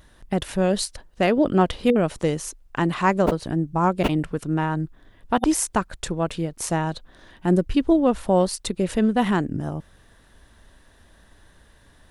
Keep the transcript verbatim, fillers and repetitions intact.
At first they would not hear of this, and haggled and bargained with the man, but he stuck to what he had said, and the people were forced to give him the handmill.